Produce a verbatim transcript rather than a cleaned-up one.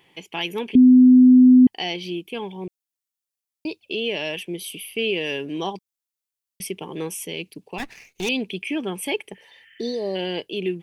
Par exemple, euh, j'ai été en randonnée et euh, je me suis fait euh, mordre, je sais, par un insecte ou quoi. J'ai eu une piqûre d'insecte et, euh, et le